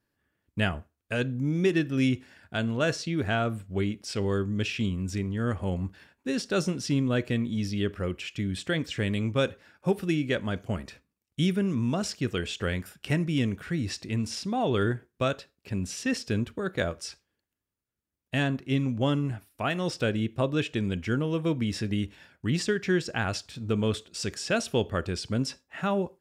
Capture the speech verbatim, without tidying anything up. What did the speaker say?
Now, admittedly, unless you have weights or machines in your home, this doesn't seem like an easy approach to strength training, but hopefully you get my point. Even muscular strength can be increased in smaller but consistent workouts. And in one final study published in the Journal of Obesity, researchers asked the most successful participants how